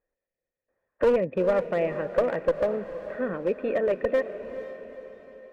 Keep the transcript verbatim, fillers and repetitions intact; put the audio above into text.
ก็อย่างที่ว่าไปค่ะก็อาจจะต้องหาวิธีอะไรก็ได้